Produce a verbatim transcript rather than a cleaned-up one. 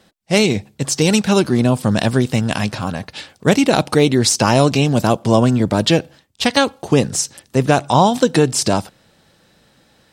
Hey, it's Danny Pellegrino from Everything Iconic. Ready to upgrade your style game without blowing your budget? Check out Quince. They've got all the good stuff.